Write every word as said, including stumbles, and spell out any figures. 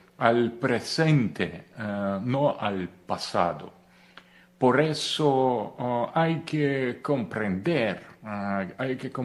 al presente, uh, no al pasado. Por eso uh, hay que comprender, uh, hay que comprender